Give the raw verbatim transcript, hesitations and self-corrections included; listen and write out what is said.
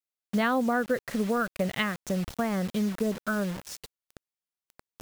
Now Margaret could work and act and plan in good earnest.